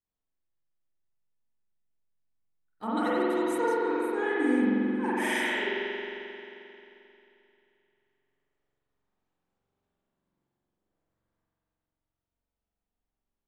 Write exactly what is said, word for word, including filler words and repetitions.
Ama evet, çok saçma bir saniye.